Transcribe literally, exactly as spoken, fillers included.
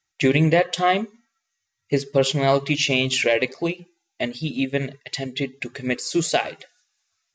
During that time, his personality changed radically, and he even attempted to commit suicide.